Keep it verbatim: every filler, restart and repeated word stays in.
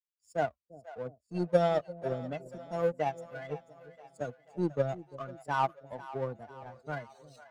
So, for Cuba or Mexico, that's right. So, Cuba on south of border, that's right.